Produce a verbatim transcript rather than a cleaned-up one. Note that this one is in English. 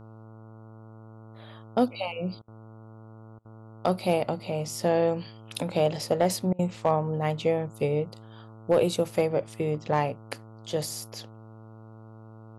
Okay, okay, okay. So, okay, so let's move from Nigerian food. What is your favorite food? Like, just